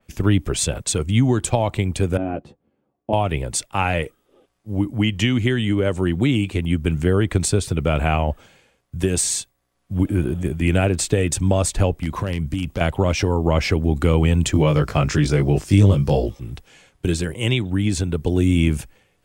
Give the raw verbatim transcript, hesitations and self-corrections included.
three percent. So if you were talking to that audience, I we, we do hear you every week, and you've been very consistent about how this the, the United States must help Ukraine beat back Russia, or Russia will go into other countries. They will feel emboldened. But is there any reason to believe